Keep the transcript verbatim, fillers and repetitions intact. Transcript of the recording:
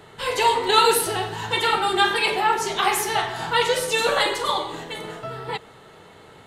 I don't know, sir. I don't know nothing about it. I, sir, I just do what I'm told.